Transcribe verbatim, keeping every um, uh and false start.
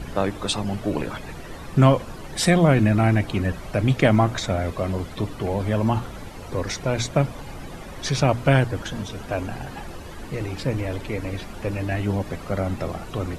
tai Ykkösaamun kuulijoille? No sellainen ainakin, että Mikä maksaa, joka on ollut tuttu ohjelma torstaista, se saa päätöksensä tänään. Eli sen jälkeen ei sitten enää Juho-Pekka Rantala toimita